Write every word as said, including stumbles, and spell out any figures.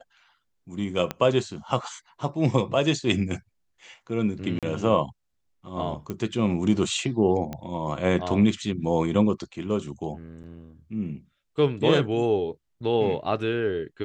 우리가 빠질 수 학, 학부모가 빠질 수 있는 그런 음, 느낌이라서 어 어, 그때 좀 우리도 쉬고 어 애 어, 독립심 뭐 이런 것도 길러주고 음. 음 그럼 너네 예, 뭐, 너 음, 아들 그